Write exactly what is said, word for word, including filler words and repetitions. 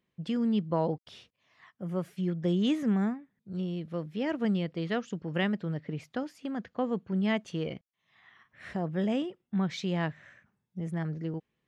дилни болки. В юдаизма и в вярванията изобщо по времето на Христос има такова понятие Хавлей Машиях. Не знам дали го